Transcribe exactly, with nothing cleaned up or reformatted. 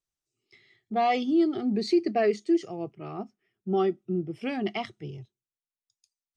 Wy hiene in besite by ús thús ôfpraat mei in befreone echtpear.